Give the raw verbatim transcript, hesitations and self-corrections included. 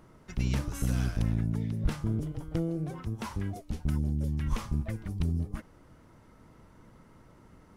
The other side.